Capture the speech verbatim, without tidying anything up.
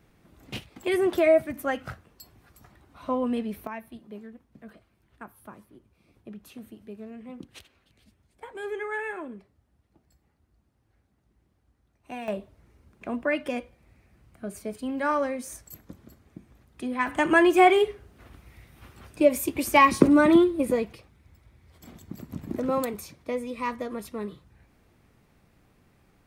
He doesn't care if it's like, oh, maybe five feet bigger. Okay, not five feet. Maybe two feet bigger than him. Stop moving around. Hey, don't break it. That was fifteen dollars. Do you have that money, Teddy? Do you have a secret stash of money? He's like, the moment, does he have that much money?